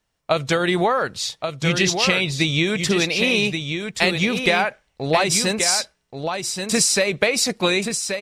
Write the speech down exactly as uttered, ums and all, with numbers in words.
of dirty words. Of dirty you just words. change the U you to an E, the U to and, an you've e, got license, and you've got license to say basically to say.